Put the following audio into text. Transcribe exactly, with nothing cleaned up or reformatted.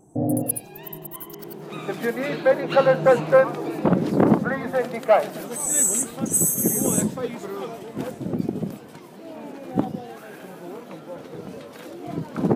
If you need medical assistance, please indicate.